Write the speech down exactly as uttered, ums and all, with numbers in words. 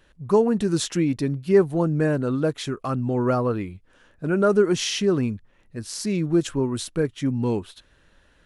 Go into the street and give one man a lecture on morality, and another a shilling, and see which will respect you most.